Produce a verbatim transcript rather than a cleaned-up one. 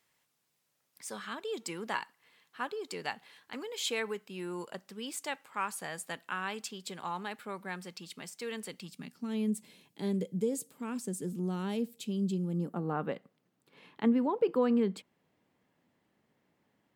So how do you do that? How do you do that? I'm going to share with you a three-step process that I teach in all my programs. I teach my students, I teach my clients, and this process is life-changing when you allow it. And we won't be going into